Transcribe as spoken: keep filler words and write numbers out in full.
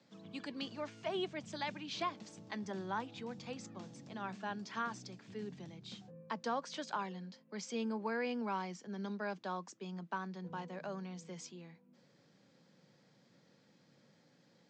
You could meet your favourite celebrity chefs and delight your taste buds in our fantastic food village. At Dogs Trust Ireland, we're seeing a worrying rise in the number of dogs being abandoned by their owners this year.